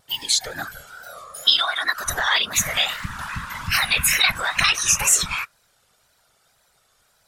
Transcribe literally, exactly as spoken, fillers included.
犬主殿、いろいろなことがありましたね。破滅フラグは回避したし、